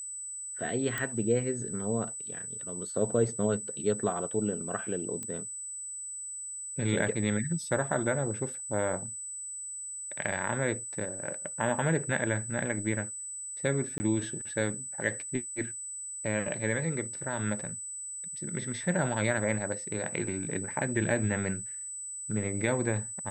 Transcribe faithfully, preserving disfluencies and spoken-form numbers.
فأي حد جاهز إن هو يعني لو مستواه كويس إن هو يط- يطلع على طول للمراحل اللي قدام. عشان كده الأكاديميات الصراحة اللي أنا بشوفها آه، عملت آه، عملت نقلة نقلة كبيرة بسبب الفلوس وبسبب حاجات كتير. آه، أكاديميات إنجلترا عامة مش مش مش فرقة معينة بعينها، بس ال- الحد الأدنى من من الجودة